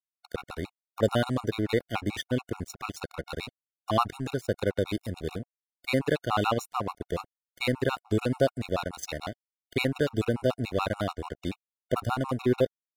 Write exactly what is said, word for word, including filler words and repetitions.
secretary, പ്രധാനമന്ത്രിയുടെ additional principal secretary, ആഭ്യന്തര secretary എന്നിവരും കേന്ദ്ര കാലാവസ്ഥാ വകുപ്പ്, കേന്ദ്ര ദുരന്ത നിവാരണ സേന, കേന്ദ്ര ദുരന്ത നിവാരണ അതോറിറ്റി, പ്രധാനമന്ത്രിയുടെ